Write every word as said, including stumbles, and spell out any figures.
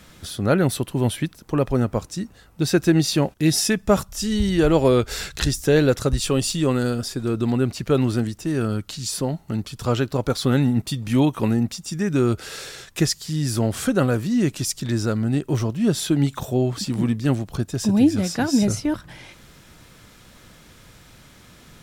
Sonal et on se retrouve ensuite pour la première partie de cette émission. Et c'est parti. Alors euh, Christelle, la tradition ici, on a, c'est de demander un petit peu à nos invités euh, qui ils sont, une petite trajectoire personnelle, une petite bio, qu'on ait une petite idée de qu'est-ce qu'ils ont fait dans la vie et qu'est-ce qui les a menés aujourd'hui à ce micro, si vous voulez bien vous prêter à cet oui, exercice. Oui, d'accord, bien sûr.